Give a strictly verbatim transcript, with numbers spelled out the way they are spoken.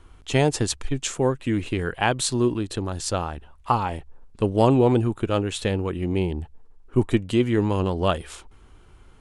Chance has pitchforked you here absolutely to my side. I, the one woman who could understand what you mean, who could give your Mona life.